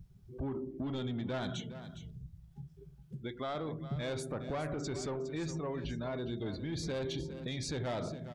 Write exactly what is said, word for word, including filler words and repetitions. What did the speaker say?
Por unanimidade, declaro esta quarta sessão extraordinária de dois mil e sete encerrada.